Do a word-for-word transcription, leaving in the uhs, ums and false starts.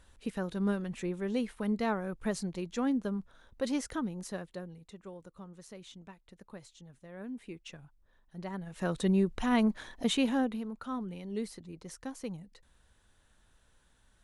He felt a momentary relief when Darrow presently joined them, but his coming served only to draw the conversation back to the question of their own future, and Anna felt a new pang as she heard him calmly and lucidly discussing it.